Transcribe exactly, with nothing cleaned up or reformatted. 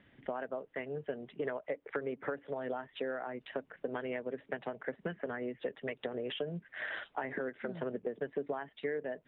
thought about things. And, you know, it, for me personally, last year, I took the money I would have spent on Christmas and I used it to make donations. I heard from mm-hmm. some of the businesses last year that